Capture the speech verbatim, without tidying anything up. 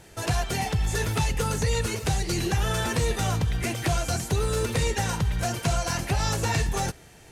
Se fai così mi togli l'anima, che cosa stupida, tanto la cosa è importante.